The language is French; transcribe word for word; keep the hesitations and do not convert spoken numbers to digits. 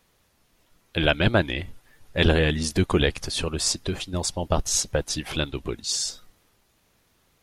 La même année, elle réalise deux collectes sur le site de financement participatif Lindopolis.